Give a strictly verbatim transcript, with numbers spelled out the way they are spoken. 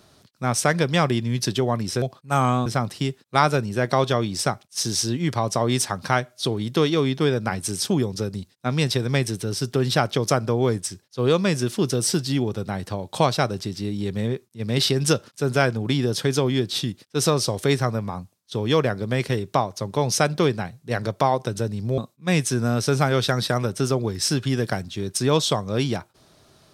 那三个妙龄女子就往你身那上贴，拉着你在高脚椅上。此时浴袍早已敞开，左一对右一对的奶子簇拥着你。那面前的妹子则是蹲下就战斗位置，左右妹子负责刺激我的奶头，胯下的姐姐也没也没闲着，正在努力的吹奏乐器。这时候手非常的忙，左右两个妹可以抱，总共三对奶，两个包等着你摸。妹子呢身上又香香的，这种伪四 P 的感觉只有爽而已啊。